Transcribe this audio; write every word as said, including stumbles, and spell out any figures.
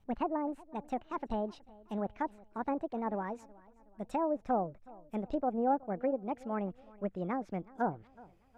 with headlines that took half a page, and with cuts, authentic and otherwise. The tale was told, and the people of New York were greeted next morning with the announcement of